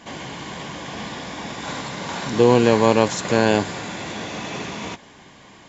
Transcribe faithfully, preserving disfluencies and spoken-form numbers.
доля воровская